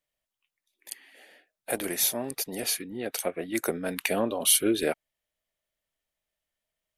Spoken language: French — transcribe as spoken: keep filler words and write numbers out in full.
Adolescente, Nia Soni a travaillé comme mannequin, danseuse et artiste.